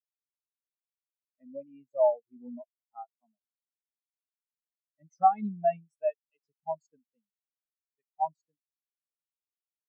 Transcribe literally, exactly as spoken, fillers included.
and when he is old, he will not depart from it. And training means that it's a constant thing. It's a constant